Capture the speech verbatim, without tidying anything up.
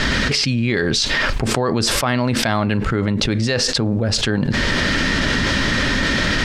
six years before it was finally found and proven to exist to Western